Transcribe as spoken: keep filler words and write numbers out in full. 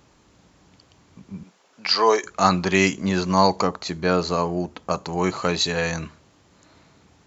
джой андрей не знал как тебя зовут а твой хозяин